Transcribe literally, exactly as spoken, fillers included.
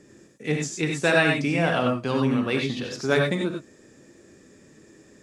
It's it's that idea of building relationships because I think that